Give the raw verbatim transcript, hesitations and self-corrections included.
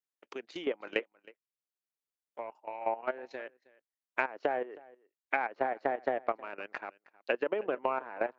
พื้นที่อ่ะมันเล็กมันเล็กปอคอใช่อ่าใช่อ่าใช่ใช่ใช่ประมาณนั้นครับแต่จะไม่เหมือนมออาหารนะ